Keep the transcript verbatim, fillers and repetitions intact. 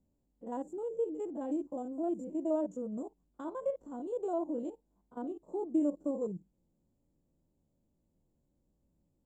রাজনৈতিকদের গাড়ির কনভয় যেতে দেওয়ার জন্য আমাদের থামিয়ে দেওয়া হলে আমি খুব বিরক্ত হই।